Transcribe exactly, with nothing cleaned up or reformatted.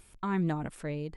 I'm not afraid.